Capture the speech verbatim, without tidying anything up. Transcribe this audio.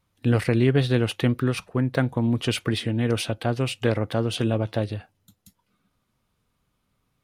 Los relieves de los templos cuentan con muchos prisioneros atados derrotados en la batalla.